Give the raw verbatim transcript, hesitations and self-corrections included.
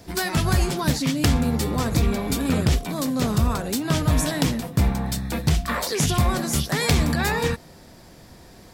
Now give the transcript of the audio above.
Baby, why you watching me? You need to be watching your man. A little, little harder, you know what I'm saying? I just don't understand, girl.